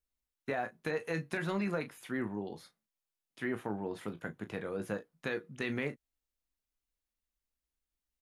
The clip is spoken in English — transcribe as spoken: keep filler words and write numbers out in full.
Yeah, the, it, there's only like three rules, three or four rules for the pricked potato. Is that the, they made